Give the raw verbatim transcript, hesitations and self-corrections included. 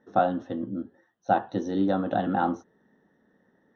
Gefallen finden, sagte Silja mit einem Ernst.